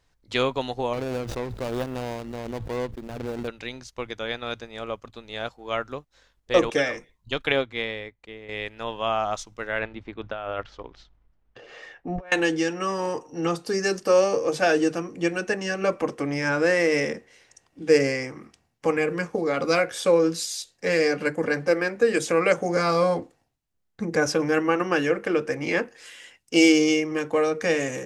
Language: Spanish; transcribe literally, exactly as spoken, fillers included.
Yo como jugador de Dark Souls todavía no, no, no puedo opinar de Elden Rings porque todavía no he tenido la oportunidad de jugarlo. Pero Ok. bueno, yo creo que, que no va a superar en dificultad a Dark Souls. Bueno, yo no, no estoy del todo, o sea, yo, tam- yo no he tenido la oportunidad de, de ponerme a jugar Dark Souls eh, recurrentemente. Yo solo lo he jugado en casa de un hermano mayor que lo tenía y me acuerdo que